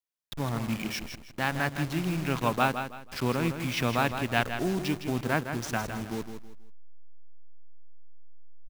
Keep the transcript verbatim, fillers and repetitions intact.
با هم دیگه شد. در نتیجه این رقابت شورای پیشاور که در اوج قدرت به سر می‌برد